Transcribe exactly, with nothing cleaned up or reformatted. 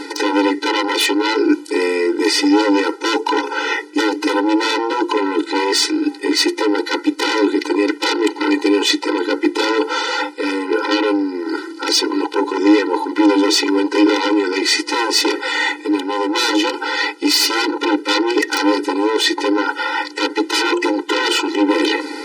Trabajadora Nacional eh, decidió de a poco ir terminando con lo que es el, el sistema capitado que tenía el P A M I. El P A M I tenía un sistema capitado. Eh, ahora, hace unos pocos días, hemos cumplido ya cincuenta y dos años de existencia en el mes de mayo, y siempre el P A M I había tenido un sistema capitado en todos sus niveles.